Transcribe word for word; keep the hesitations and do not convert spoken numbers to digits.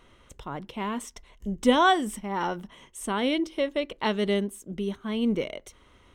podcast does have scientific evidence behind it.